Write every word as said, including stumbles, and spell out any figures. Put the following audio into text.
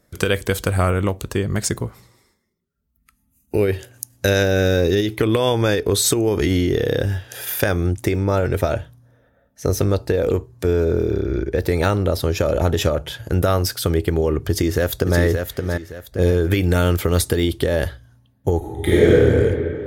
direkt efter det här loppet i Mexiko? Oj, eh, jag gick och la mig och sov i eh, fem timmar ungefär. Sen så mötte jag upp eh, ett gäng andra som kör, hade kört. En dansk som gick i mål precis efter precis mig, efter mig. Eh, vinnaren från Österrike och... Eh,